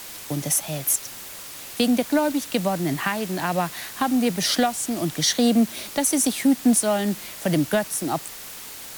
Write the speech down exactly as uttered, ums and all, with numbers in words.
und es hältst. Wegen der gläubig gewordenen Heiden aber haben wir beschlossen und geschrieben, dass sie sich hüten sollen vor dem Götzenopfer